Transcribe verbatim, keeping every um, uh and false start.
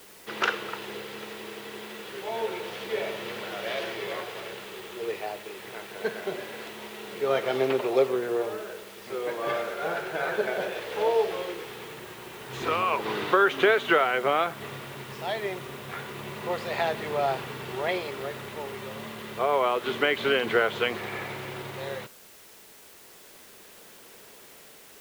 Holy shit. Really happy. I feel like I'm in the delivery room. So, uh, so, first test drive, huh? Exciting. Of course, it had to uh, rain right before we go. Oh, well, it just makes it interesting.